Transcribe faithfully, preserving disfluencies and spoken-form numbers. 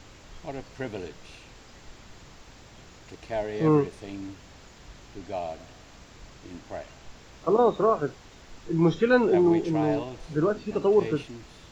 What a privilege to carry everything to God in prayer. خلاص راحت. المشكلة إنه إنه دلوقتي في تطور في